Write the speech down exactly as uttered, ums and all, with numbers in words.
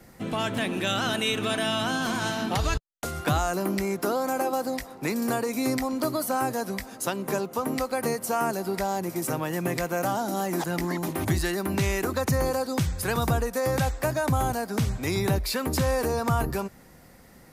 పాఠంగా నిర్వరా కాలం నీతో నడవదు నిన్నడిగి ముందుకు సాగదు సంకల్పం ఒకటే చాలదు దానికి సమయమే కదరా ఆయుధము విజయం నేరుగా చేరదు శ్రమ పడితే దక్కగా మానదు నీ లక్ష్యం చేరే మార్గం